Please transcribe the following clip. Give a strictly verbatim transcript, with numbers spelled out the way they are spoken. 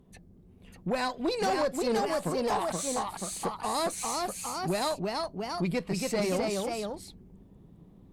Well, we know well, what's we in know it what's for, in us, for, us, for, us, for us. For us. Well, well, well. We get the we get sales. The sales.